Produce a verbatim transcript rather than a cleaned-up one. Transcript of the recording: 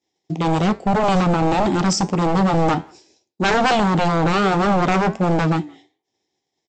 அப்படிங்கிற குறுநில மன்னன் அரசு புரிந்து வந்தான். வல்வல் ஊரையோட அவன் உறவு பூண்டவன்.